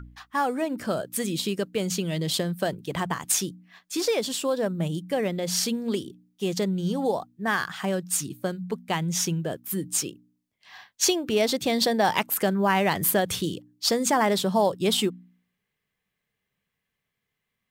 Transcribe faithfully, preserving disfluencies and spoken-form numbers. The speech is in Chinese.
还有认可自己是一个变性人的身份，给他打气，其实也是说着每一个人的心里给着你我那还有几分不甘心的自己。性别是天生的 X 跟 Y 染色体，生下来的时候也许